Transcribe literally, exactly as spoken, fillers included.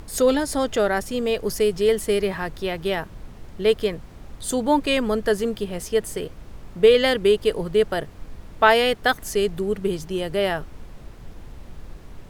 सोलह सौ चौरासी में उसे जेल से रिहा किया गया, लेकिन सूबों के मुंतज़िम की हैसियत से बेलर बे के ओहदे पर पाया तख्त से दूर भेज दिया गया।